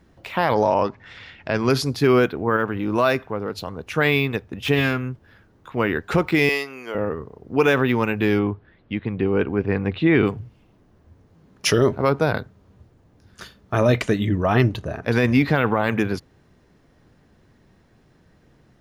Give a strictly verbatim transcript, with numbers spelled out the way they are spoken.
catalog and listen to it wherever you like, whether it's on the train, at the gym, while you're cooking, or whatever you want to do, you can do it within the queue. True. How about that? I like that you rhymed that. And then you kind of rhymed it as